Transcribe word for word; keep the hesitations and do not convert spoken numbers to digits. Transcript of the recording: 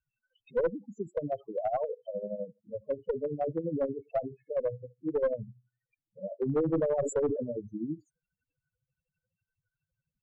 Hoje, o sistema atual, nós estamos chegando mais de um milhão de casos de floresta por ano. O mundo não aceita mais isso.